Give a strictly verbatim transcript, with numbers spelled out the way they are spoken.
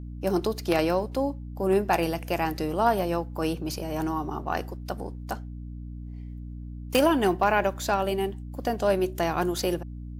johon tutkija joutuu, kun ympärille kerääntyy laaja joukko ihmisiä janoamaan vaikuttavuutta. Tilanne on paradoksaalinen, kuten toimittaja Anu Silver